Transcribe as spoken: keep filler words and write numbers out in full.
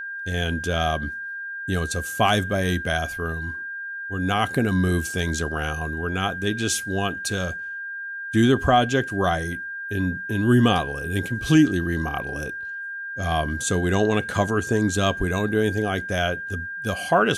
And, um, you know, it's a five by eight bathroom. We're not going to move things around. We're not, they just want to do their project right and, and remodel it and completely remodel it. Um, so we don't want to cover things up. We don't do anything like that. The, the hardest